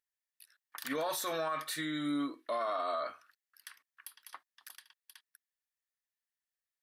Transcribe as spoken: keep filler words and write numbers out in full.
You also want to uh,